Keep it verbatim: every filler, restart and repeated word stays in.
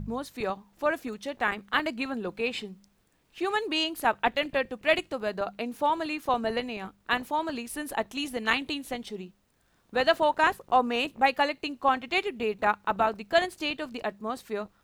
atmosphere for a future time and a given location. Human beings have attempted to predict the weather informally for millennia and formally since at least the nineteenth century. Weather forecasts are made by collecting quantitative data about the current state of the atmosphere